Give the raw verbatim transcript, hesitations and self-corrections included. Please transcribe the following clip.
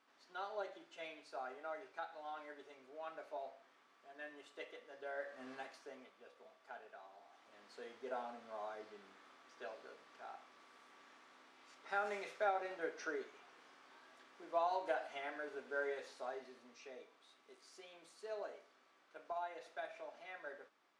It's not like you chainsaw, you know, you're cutting along, everything's wonderful, and then you stick it in the dirt, and the next thing it just won't cut at all. And so you get on and ride, and still doesn't cut. Pounding a spout into a tree. We've all got hammers of various sizes and shapes. It seems silly to buy a special hammer to